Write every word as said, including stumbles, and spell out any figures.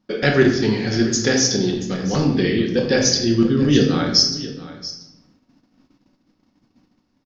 But everything has its destiny, but one day that destiny will be realized.